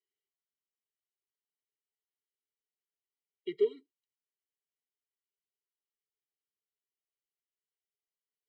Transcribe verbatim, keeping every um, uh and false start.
¿Y tú?